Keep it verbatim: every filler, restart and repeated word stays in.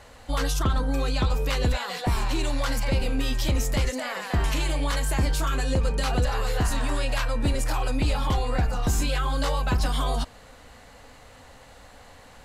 One is trying to ruin y'all a family life. He the one that's begging me, can he stay tonight? He the one that's out here trying to live a double life. So you ain't got no business calling me a home wrecker. See, I don't know about your home.